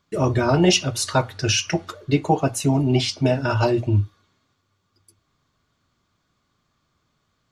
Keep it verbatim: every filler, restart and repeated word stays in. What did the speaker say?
Die organisch-abstrakte Stuckdekoration nicht mehr erhalten.